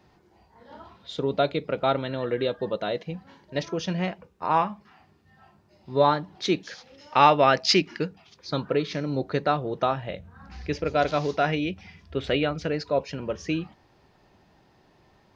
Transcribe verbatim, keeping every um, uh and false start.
श्रोता के प्रकार मैंने ऑलरेडी आपको बताए थे। नेक्स्ट क्वेश्चन है आवाचिक आवाचिक संप्रेषण मुख्यतः होता है, किस प्रकार का होता है ये? तो सही आंसर है इसका ऑप्शन नंबर सी,